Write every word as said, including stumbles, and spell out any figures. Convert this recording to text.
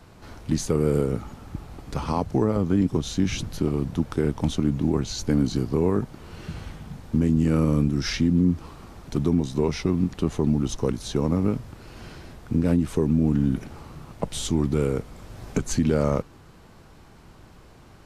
Lista të hapura dhe njëkohësisht duke konsoliduar sistemin zgjedhor me një ndryshim të domosdoshëm të formulës koalicioneve, nga një formulë absurde e cila